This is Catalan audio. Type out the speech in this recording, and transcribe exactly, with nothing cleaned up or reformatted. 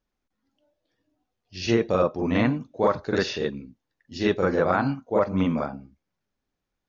Gepa a ponent, quart creixent; gepa a llevant, quart minvant.